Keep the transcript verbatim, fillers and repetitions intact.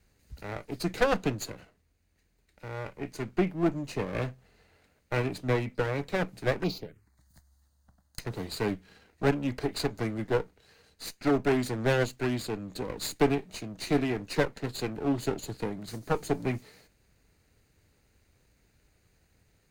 Uh, it's a carpenter. Uh, it's a big wooden chair, and it's made by a carpenter, like this one. Okay, so when you pick something, we've got strawberries and raspberries and uh, spinach and chilli and chocolate and all sorts of things, and pop something